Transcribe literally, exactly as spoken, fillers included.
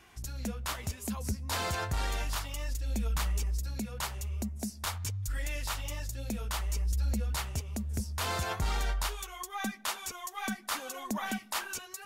Do your praises, holy name. Christians, do your dance, do your dance. Christians, do your dance, do your dance. To the right, to the right, to the right.